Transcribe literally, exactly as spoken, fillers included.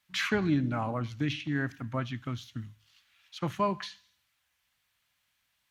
trillion dollars this year if the budget goes through. So, folks,